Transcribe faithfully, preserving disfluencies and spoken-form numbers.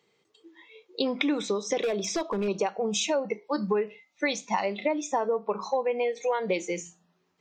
Incluso se realizó con ella un show de fútbol freestyle realizado por jóvenes ruandeses.